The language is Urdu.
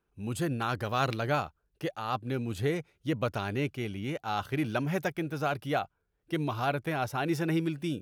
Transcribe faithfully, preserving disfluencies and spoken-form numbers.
مجھے ناگوار لگا کہ آپ نے مجھے یہ بتانے کے لیے آخری لمحے تک انتظار کیا کہ مہارتیں آسانی سے نہیں ملتیں۔